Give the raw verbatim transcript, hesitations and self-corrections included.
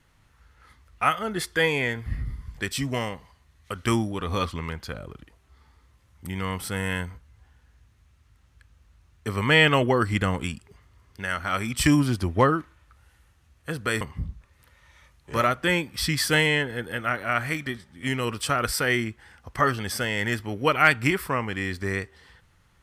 I understand that you want a dude with a hustler mentality. You know what I'm saying? If a man don't work, he don't eat. Now, how he chooses to work, that's based on. Yeah. But I think she's saying, and, and I, I hate to, you know, to try to say a person is saying this, but what I get from it is that